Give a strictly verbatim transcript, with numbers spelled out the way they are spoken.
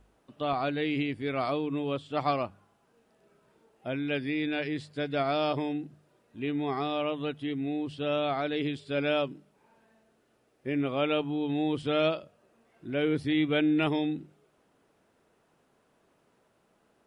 عليه فرعون والسحرة الذين استدعاهم لمعارضة موسى عليه السلام. إن غلبوا موسى ليثيبنهم